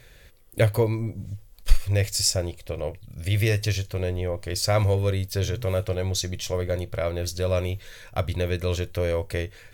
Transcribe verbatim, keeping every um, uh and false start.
ako nechce sa nikto, no vy viete, že to není OK, sám hovoríte, že to na to nemusí byť človek ani právne vzdelaný, aby nevedel, že to je OK.